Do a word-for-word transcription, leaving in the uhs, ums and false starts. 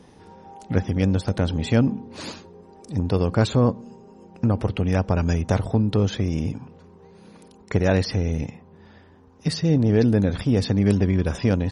recibiendo esta transmisión. En todo caso, una oportunidad para meditar juntos y crear ese, ese nivel de energía, ese nivel de vibraciones